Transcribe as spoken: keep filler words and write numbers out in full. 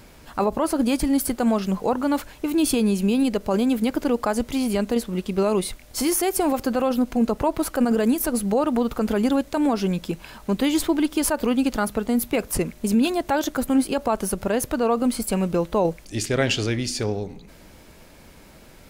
О вопросах деятельности таможенных органов и внесении изменений и дополнений в некоторые указы президента Республики Беларусь. В связи с этим в автодорожных пунктах пропуска на границах сборы будут контролировать таможенники, внутри республики – сотрудники транспортной инспекции. Изменения также коснулись и оплаты за проезд по дорогам системы Белтол. Если раньше зависел